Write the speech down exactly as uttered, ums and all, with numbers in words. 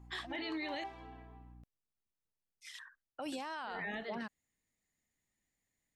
I didn't realize. Oh yeah. yeah.